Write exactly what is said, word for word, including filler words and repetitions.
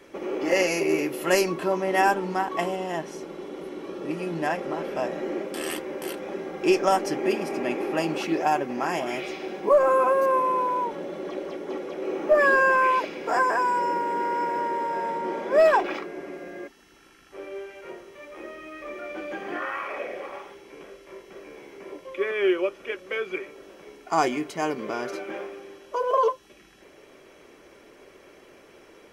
Yay, flame coming out of my ass. Reunite my fire. Eat lots of bees to make flame shoot out of my ass. Whoa! Ah, ah, ah. Okay, let's get busy. Ah, oh, you tell him, Buzz.